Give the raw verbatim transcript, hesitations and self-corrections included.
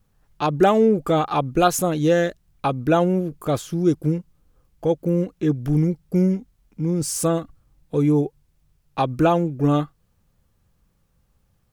Ablamu ka ablasan yɛ ablamu ka su ekun kɔkun ebunu kun nu nsan oyo ablamu glan.